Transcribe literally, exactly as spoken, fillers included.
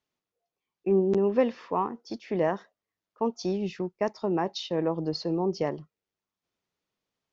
Une nouvelle fois titulaire, Conti joue quatre matchs lors de ce mondial.